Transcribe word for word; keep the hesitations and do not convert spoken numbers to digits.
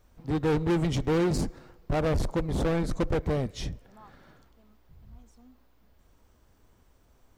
de dois mil e vinte e dois para as comissões competentes.